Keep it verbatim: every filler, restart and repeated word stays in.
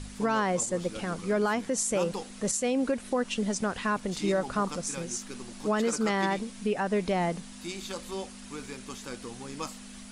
"Rise," said the Count. "Your life is safe. The same good fortune has not happened to your accomplices. One is mad, the other dead."